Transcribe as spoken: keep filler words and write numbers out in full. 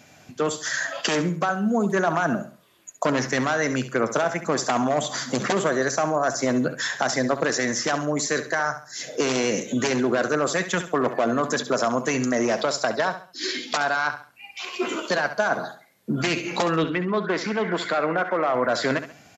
que van muy de la mano con el tema de microtráfico. Estamos, incluso ayer estamos haciendo, haciendo presencia muy cerca eh, del lugar de los hechos, por lo cual nos desplazamos de inmediato hasta allá para tratar de, con los mismos vecinos, buscar una colaboración